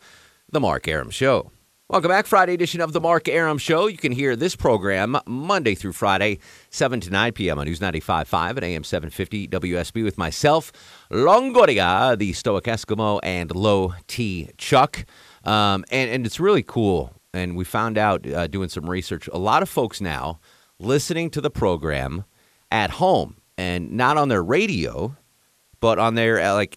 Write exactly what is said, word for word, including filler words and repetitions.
The Mark Arum Show. Welcome back. Friday edition of The Mark Arum Show. You can hear this program Monday through Friday, seven to nine p.m. on News ninety-five point five and A M seven fifty W S B with myself, Longoria, the Stoic Eskimo, and Low T Chuck. Um, and, and it's really cool. And we found out uh, doing some research, a lot of folks now listening to the program at home and not on their radio, but on their uh, like